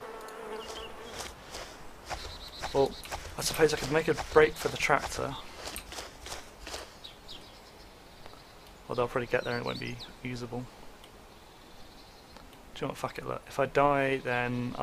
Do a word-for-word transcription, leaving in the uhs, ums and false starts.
Well, I suppose I could make a break for the tractor. Well, they'll probably get there and it won't be usable. Do you know what, fuck it, look. If I die, then